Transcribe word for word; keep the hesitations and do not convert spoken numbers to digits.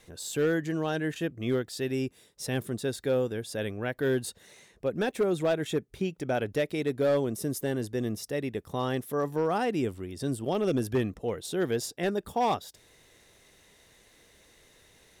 A surge in ridership. New York City, San Francisco, they're setting records. But Metro's ridership peaked about a decade ago and since then has been in steady decline for a variety of reasons. One of them has been poor service and the cost.